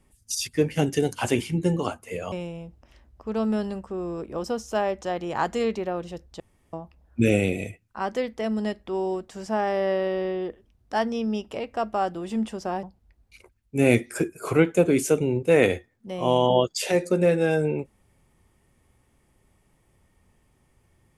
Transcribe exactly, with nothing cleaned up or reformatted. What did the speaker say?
지금 현재는 가장 힘든 것 같아요. 네. 그러면은 그 여섯 살짜리 아들이라고 그러셨죠? 네. 아들 때문에 또 두 살 따님이 깰까 봐 노심초사. 네, 그, 그럴 때도 있었는데, 네. 어, 최근에는